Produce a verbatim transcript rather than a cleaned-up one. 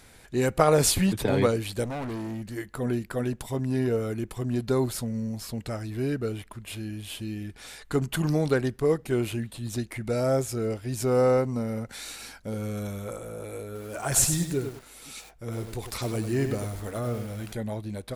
Et euh, par la suite, bon, bah, évidemment, les, les, quand, les, quand les premiers, euh, les premiers D A W sont, sont arrivés, bah, écoute, j'ai, j'ai, comme tout le monde à l'époque, euh, j'ai utilisé Cubase, euh, Reason, euh, euh, Acid. Euh, pour travailler bah, voilà, avec un ordinateur